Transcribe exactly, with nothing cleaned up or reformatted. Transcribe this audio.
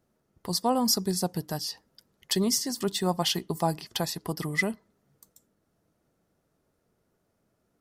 Pozwolę sobie zapytać, czy nic nie zwróciło waszej uwagi w czasie podróży?